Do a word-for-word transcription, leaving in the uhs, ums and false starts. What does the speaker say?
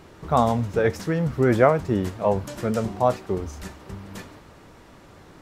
comes the extreme fragility of quantum particles.